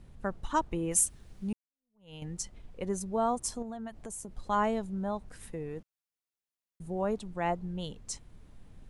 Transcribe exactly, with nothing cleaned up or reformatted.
For puppies newly weaned, it is well to limit the supply of milk food, avoid red meat.